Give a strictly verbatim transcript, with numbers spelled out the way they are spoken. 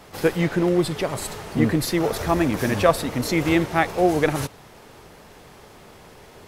that you can always adjust. You mm. can see what's coming, you can adjust it, you can see the impact, oh, we're going to have